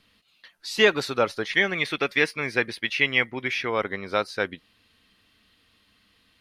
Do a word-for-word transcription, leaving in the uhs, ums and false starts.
Все государства-члены несут ответственность за обеспечение будущего Организации Объединенных Наций.